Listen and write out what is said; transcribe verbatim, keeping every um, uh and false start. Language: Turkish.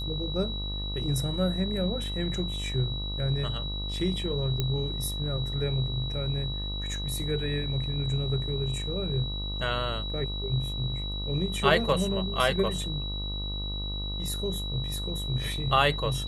Avrupa'da da ya insanlar hem yavaş hem çok içiyor. Yani Aha. şey içiyorlardı, bu ismini hatırlayamadım. Bir tane küçük bir sigarayı makinenin ucuna takıyorlar, içiyorlar ya. Ha. Belki görmüşsündür. Onu içiyorlar Aykos ama mu? normal sigara Aykos. için. İskos mu? Piskos mu bir şey. Aykos.